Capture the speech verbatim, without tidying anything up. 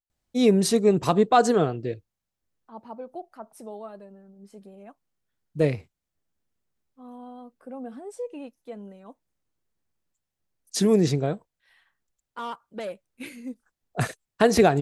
이 음식은 밥이 빠지면 안 돼요. 아, 밥을 꼭 같이 먹어야 되는 음식이에요? 네. 아, 그러면 한식이겠네요? 질문이신가요? 아, 네. 한식 아닙니다.